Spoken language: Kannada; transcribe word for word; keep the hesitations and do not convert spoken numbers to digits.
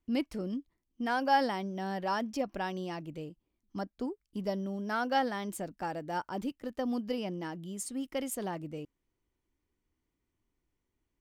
ಮಿಥುನ್, ನಾಗಾಲ್ಯಾಂಡ್‌ನ ರಾಜ್ಯ ಪ್ರಾಣಿಯಾಗಿದೆ ಮತ್ತು ಇದನ್ನು ನಾಗಾಲ್ಯಾಂಡ್ ಸರ್ಕಾರದ ಅಧಿಕೃತ ಮುದ್ರೆಯನ್ನಾಗಿ ಸ್ವೀಕರಿಸಲಾಗಿದೆ.